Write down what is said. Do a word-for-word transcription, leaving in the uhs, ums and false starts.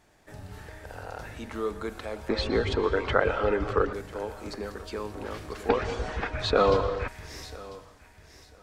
Uh, he drew a good tag this year, so we're going to try to hunt him for a good bull. He's never killed an elk before. So